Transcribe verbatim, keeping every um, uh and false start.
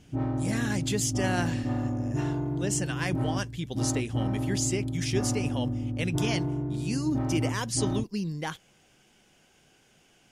Yeah, I just, uh, listen, I want people to stay home. If you're sick, you should stay home. And again, you did absolutely nothing.